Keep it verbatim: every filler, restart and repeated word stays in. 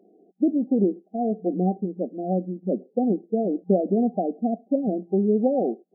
ZipRecruiter is powerful matching technology takes center stage to identify top talent for your role.